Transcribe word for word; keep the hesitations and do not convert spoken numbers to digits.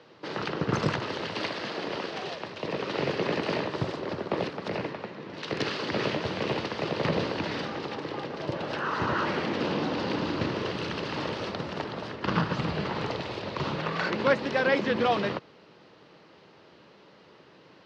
Requesting a Ranger drone.